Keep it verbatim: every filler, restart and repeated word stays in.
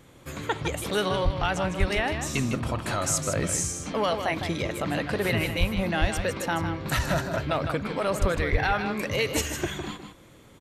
Yes, little Eyes on Gilead. In the podcast space. Well, thank you, yes. I mean, it could have been anything, who knows, but um, no, it couldn't. What else do I do? Um, it...